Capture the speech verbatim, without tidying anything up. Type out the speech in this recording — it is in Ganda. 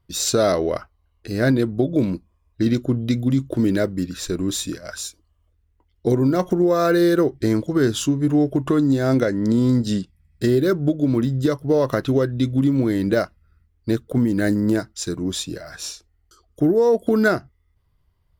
essaawa era n'ebbugumu liri ku diguli kumi na bbiri Celsius. Olunaku lwa leero enkuba esuubirwa okutonnya nga nnyingi era ebbugumu lijja kuba wakati wa diguli mwenda ne kkumi na nnya Celsius. Ku Lwokuna